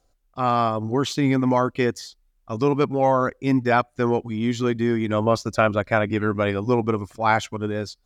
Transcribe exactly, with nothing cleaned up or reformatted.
Um, we're seeing in the markets a little bit more in depth than what we usually do. You know, most of the times I kind of give everybody a little bit of a flash what it is.